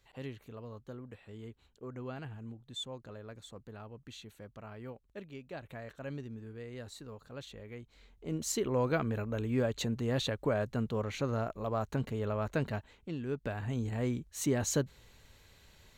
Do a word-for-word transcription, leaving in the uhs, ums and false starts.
xiriirkii labada dal u dhexeeyey oo dhowaanahan mugdi soo galay laga soo bilaabo bishii Febraayo. Ergeyga gaarka ee qaramada midoobay ayaa sidoo kale sheegay in si looga miro dhaliyo ajendayaasha ku aadan doorashada labaatanka iyo labaatanka in loo baahan yahay siyaasad